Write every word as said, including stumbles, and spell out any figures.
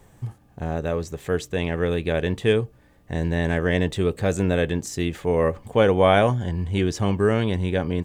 Uh, that was the first thing I really got into. And then I ran into a cousin that I didn't see for quite a while, and he was homebrewing, and he got me